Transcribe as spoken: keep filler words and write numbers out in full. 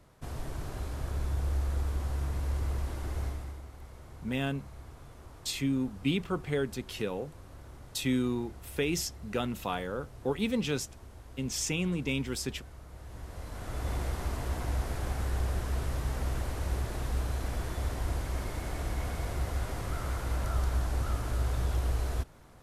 Man, to be prepared to kill, to face gunfire, or even just insanely dangerous situations.